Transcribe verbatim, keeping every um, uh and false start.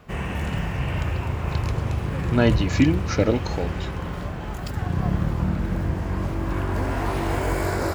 Найди фильм Шерлок Холмс.